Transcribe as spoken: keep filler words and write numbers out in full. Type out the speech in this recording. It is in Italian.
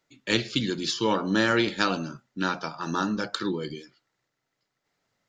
È il figlio di Suor Mary Helena, nata Amanda Krueger.